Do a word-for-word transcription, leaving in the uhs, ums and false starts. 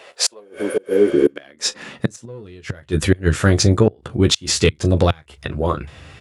slowly bags, and slowly attracted three hundred francs in gold, which he staked on the black and won.